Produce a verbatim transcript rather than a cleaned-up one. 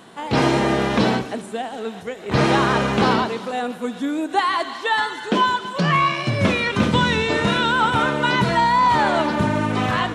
And celebrate. Got a party planned for you that just won't wait for you, my love.